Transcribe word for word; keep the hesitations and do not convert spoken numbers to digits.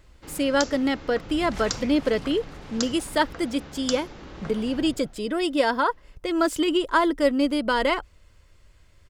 सेवा कन्नै परतियै बरतने प्रति मिगी सख्त जिच्ची ऐ। डलीवरी च चिर होई गेआ हा, ते मसले गी हल करने दे बारै